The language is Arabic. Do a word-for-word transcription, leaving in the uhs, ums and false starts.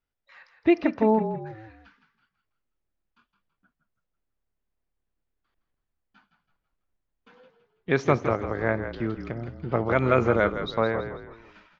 بيكي بو. يسطا انت بغبغان كيوت كمان، البغبغان الازرق القصير.